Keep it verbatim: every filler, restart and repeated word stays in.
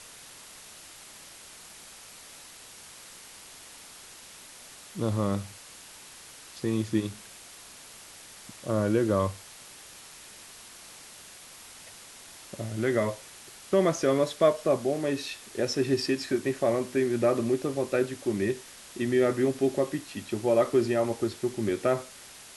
Aham. Sim, sim. Ah, legal. Ah, legal. Então, Marcelo, nosso papo tá bom, mas essas receitas que eu tenho falando têm me dado muita vontade de comer e me abriu um pouco o apetite. Eu vou lá cozinhar uma coisa para eu comer, tá?